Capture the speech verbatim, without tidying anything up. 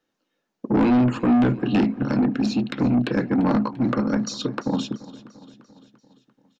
Urnenfunde belegen eine Besiedlung der Gemarkung bereits zur Bronzezeit.